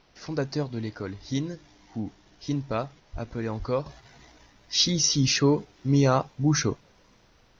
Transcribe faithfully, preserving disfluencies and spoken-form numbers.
fondateur de l'école Hin ou Hinpa, appelée encore Shi-si-shō Mia Bushō.